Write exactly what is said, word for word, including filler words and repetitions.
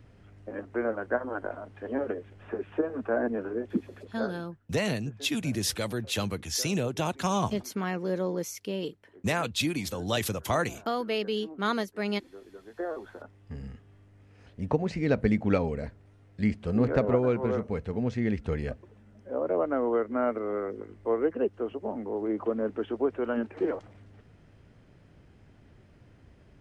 en el pleno de la Cámara, señores, sesenta años de déficit fiscal. Hello. Then, Judy discovered Chumba Casino dot com. It's my little escape. Now, Judy's the life of the party. Oh, baby, mama's bringing... Lo que causa. Mm. ¿Y cómo sigue la película ahora? Listo, no está aprobado el presupuesto. ¿Cómo sigue la historia? Ahora van a gobernar por decreto, supongo, y con el presupuesto del año anterior.